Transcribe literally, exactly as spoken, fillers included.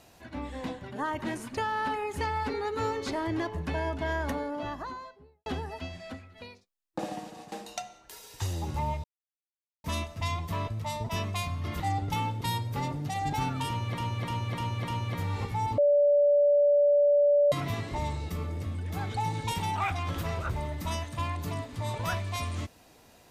Like the stars and the moonshine up above.